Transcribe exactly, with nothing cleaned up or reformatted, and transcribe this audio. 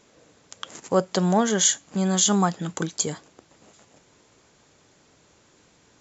вот ты можешь не нажимать на пульте